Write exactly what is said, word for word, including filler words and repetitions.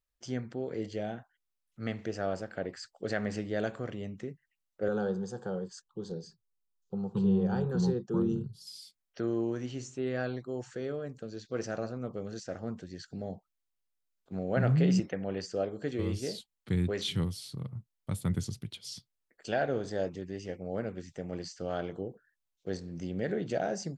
tiempo ella me empezaba a sacar, ex- o sea, me seguía la corriente, pero a la vez me sacaba excusas, como que, ay, Como, no como sé, tú, di- cuáles. tú dijiste algo feo, entonces por esa razón no podemos estar juntos. Y es como, como, bueno, ok, Mm, si te molestó algo que yo dije, pues sospechoso, bastante sospechoso. claro, o sea, yo decía como, bueno, pues si te molestó algo, pues dímelo y ya,